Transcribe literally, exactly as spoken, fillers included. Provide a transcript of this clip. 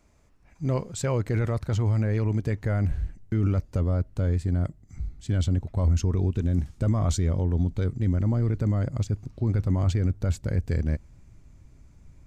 No se oikeuden ratkaisuhan ei ollut mitenkään yllättävä, että ei siinä sinänsä niin kuin kauhean suuri uutinen tämä asia ollut, mutta nimenomaan juuri tämä asia, kuinka tämä asia nyt tästä etenee.